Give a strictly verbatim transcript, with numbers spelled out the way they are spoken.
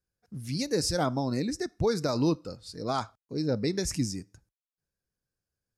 vinha descer a mão neles depois da luta, sei lá, coisa bem esquisita.